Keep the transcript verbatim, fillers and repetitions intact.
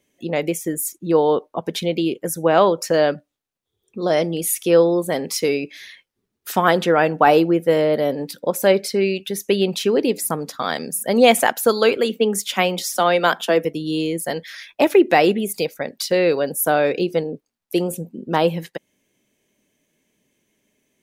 you know, this is your opportunity as well to learn new skills and to find your own way with it, and also to just be intuitive sometimes. And yes, absolutely, things change so much over the years, and every baby's different too. And so even things may have been